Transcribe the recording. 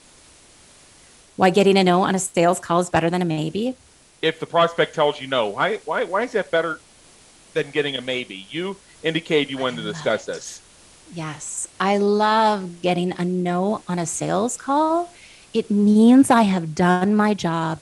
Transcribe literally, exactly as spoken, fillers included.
Why getting a no on a sales call is better than a maybe? If the prospect tells you no, why why why is that better than getting a maybe? You indicated you wanted to discuss this. Yes, I love getting a no on a sales call. It means I have done my job